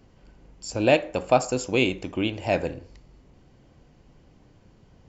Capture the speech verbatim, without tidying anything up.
Select The fastest Way to Green Haven